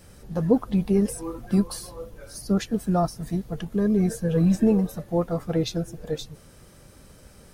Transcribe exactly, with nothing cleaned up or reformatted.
The book details Duke's social philosophy, particularly his reasoning in support of racial separation.